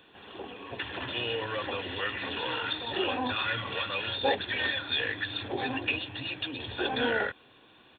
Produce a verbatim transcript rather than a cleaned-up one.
More of the workforce. One time one oh six point six with A T Tool Center.